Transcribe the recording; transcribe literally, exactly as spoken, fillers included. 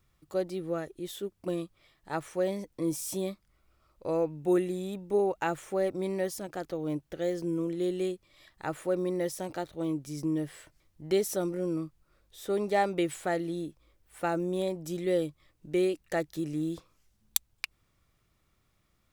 Côte d'Ivoire isou kpen afin ancien or Bolibo afin mille neuf cent quatre-vingt-treize nous Lélé afin mille neuf cent quatre-vingt-dix-neuf décembre nous Sondiambe Fali famille Dileu B Kakili